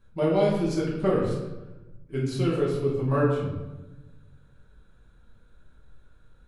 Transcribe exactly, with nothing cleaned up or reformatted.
My wife is in Kursk, in service with the merchant.